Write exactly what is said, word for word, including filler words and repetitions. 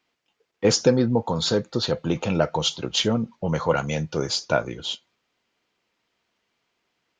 Este mismo concepto se aplica en la construcción o mejoramiento de estadios.